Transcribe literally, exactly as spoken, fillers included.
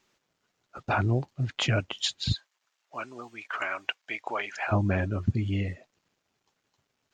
A panel of judges, one will be crowned Big Wave Hellman of the Year.